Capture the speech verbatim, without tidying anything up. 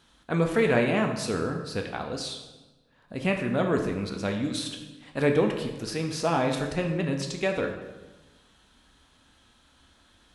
"I'm afraid I am, sir," said Alice. "I can't remember things as I used, and I don't keep the same size for ten minutes together."